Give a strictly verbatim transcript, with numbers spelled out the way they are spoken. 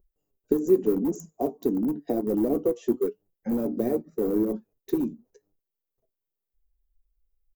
Fizzy drinks often have a lot of sugar and are bad for your teeth.